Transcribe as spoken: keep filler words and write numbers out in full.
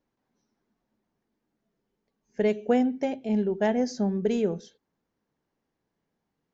Frecuente en lugares sombríos.